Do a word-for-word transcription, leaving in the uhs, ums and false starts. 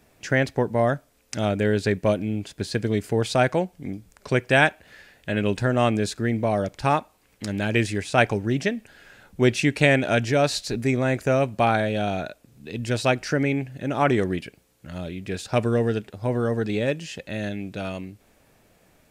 transport bar, uh, there is a button specifically for cycle. You click that, and it'll turn on this green bar up top, and that is your cycle region, which you can adjust the length of by uh, just like trimming an audio region. Uh, you just hover over the hover over the edge, and um,